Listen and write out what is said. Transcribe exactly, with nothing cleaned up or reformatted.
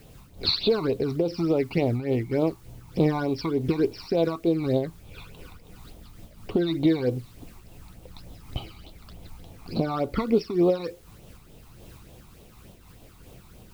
shove it as best as I can. There you go. And sort of get it set up in there. Pretty good. Now I purposely let it